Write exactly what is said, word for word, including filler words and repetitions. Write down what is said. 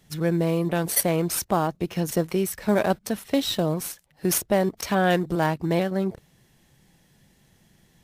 remained on same spot because of these corrupt officials who spent time blackmailing